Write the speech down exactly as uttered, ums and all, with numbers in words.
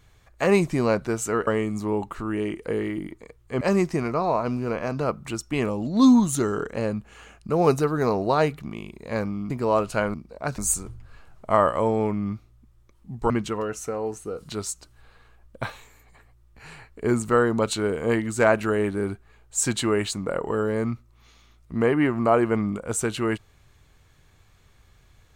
anything like this, our brains will create a, anything at all, I'm going to end up just being a loser, and no one's ever going to like me. And I think a lot of times, I think it's our own image of ourselves that just is very much a, an exaggerated situation that we're in. Maybe not even a situation